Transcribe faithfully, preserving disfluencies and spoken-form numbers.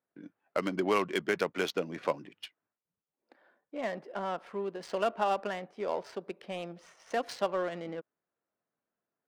I mean, the world a better place than we found it. Yeah, and uh, through the solar power plant, you also became self-sovereign in a